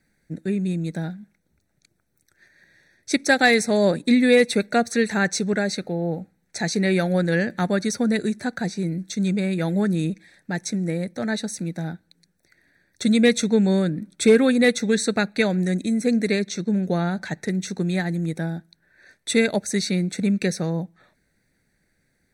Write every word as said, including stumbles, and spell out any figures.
의미입니다. 십자가에서 인류의 죗값을 다 지불하시고 자신의 영혼을 아버지 손에 의탁하신 주님의 영혼이 마침내 떠나셨습니다. 주님의 죽음은 죄로 인해 죽을 수밖에 없는 인생들의 죽음과 같은 죽음이 아닙니다. 죄 없으신 주님께서